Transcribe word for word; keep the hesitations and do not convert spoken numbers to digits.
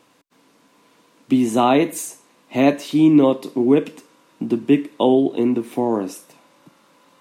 Besides, had he not whipped the big owl in the forest?